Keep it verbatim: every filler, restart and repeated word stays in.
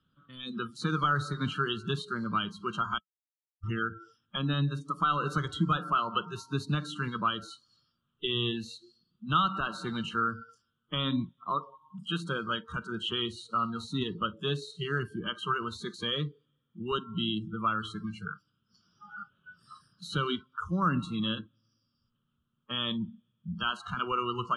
And the, say the virus signature is this string of bytes, which I have here. And then this, the file, it's like a two byte file, but this, this next string of bytes is not that signature. And I'll, just to like cut to the chase, um, you'll see it. But this here, if you X O R it with six A, would be the virus signature. So we quarantine it, and that's kind of what it would look like.